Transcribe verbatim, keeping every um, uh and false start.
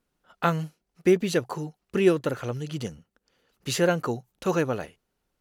आं बे बिजाबखौ प्रि-अर्डार खालामनो गिदों, बिसोर आंखौ थगायबालाय?